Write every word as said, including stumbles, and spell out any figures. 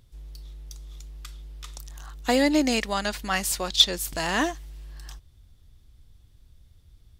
I only need one of my swatches there.